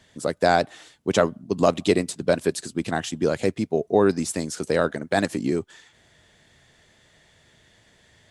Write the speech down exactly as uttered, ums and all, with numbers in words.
things like that, which I would love to get into the benefits, because we can actually be like, hey, people, order these things because they are going to benefit you.